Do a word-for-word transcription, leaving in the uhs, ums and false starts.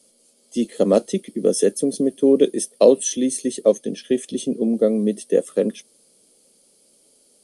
Die Grammatik-Übersetzungsmethode ist ausschließlich auf den schriftlichen Umgang mit der Fremdsprache